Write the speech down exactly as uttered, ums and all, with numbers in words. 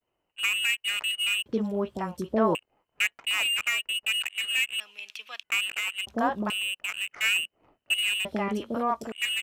ជាមួយតាំងពីតូចក៏ការរៀបរាប់